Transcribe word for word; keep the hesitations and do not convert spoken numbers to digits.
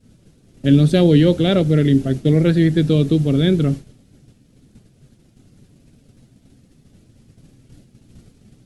Él no se abolló, claro, pero el impacto lo recibiste todo tú por dentro.